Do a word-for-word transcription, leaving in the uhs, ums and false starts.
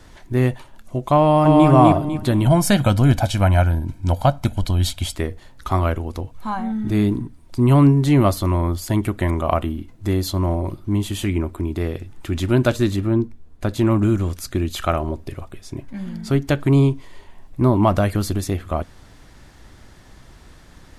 で、他には、じゃあ日本政府がどういう立場にあるのかってことを意識して考えること。はい、で、日本人はその選挙権があり、で、その民主主義の国で、自分たちで自分たちのルールを作る力を持っているわけですね。うん、そういった国の、まあ、代表する政府が